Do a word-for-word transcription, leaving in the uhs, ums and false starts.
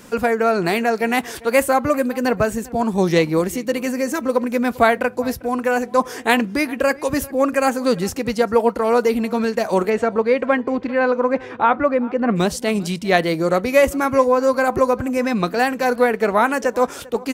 Five double nine डाल करना है तो गाइस आप लोग गेम के अंदर बस स्पॉन हो जाएगी। और इसी तरीके से गाइस आप लोग अपने गेम में फायर ट्रक को भी स्पॉन करा सकते हो एंड बिग ट्रक को भी स्पॉन करा सकते हो, जिसके पीछे आप लोग को ट्रोलो देखने को मिलता है। और गाइस आप लोग एट वन टू थ्री डाल करोगे आप लोग गेम के अंदर मस्टैंग जीटी आ जाएगी। और अभी गाइस मैं आप लोग अगर आप लोग अपने गेम में मैकलेन कार को ऐड करवाना चाहते हो तो